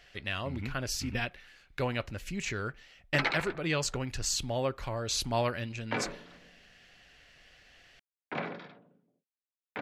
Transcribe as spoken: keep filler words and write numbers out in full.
right now, and mm-hmm. we kind of see mm-hmm. that going up in the future, and everybody else going to smaller cars, smaller engines.